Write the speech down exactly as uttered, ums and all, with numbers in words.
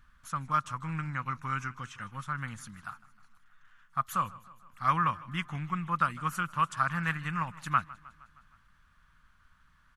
성과 적응 능력을 보여줄 것이라고 설명했습니다. 앞서 아울러 미 공군보다 이것을 더 잘 해낼 리는 없지만